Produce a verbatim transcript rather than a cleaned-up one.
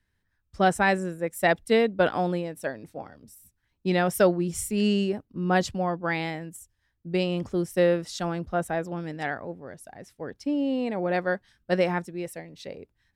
plus size is accepted, but only in certain forms. You know, so we see much more brands being inclusive, showing plus size women that are over a size fourteen or whatever, but they have to be a certain shape.